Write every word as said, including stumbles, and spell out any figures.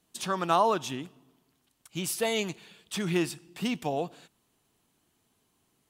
terminology, he's saying to his people,